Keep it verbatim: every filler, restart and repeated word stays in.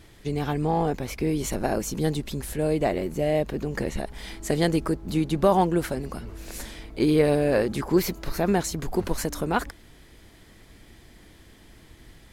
Généralement parce que ça va aussi bien du Pink Floyd à Led Zepp, donc ça, ça vient des, du, du bord anglophone, quoi. Et euh, du coup, c'est pour ça, merci beaucoup pour cette remarque.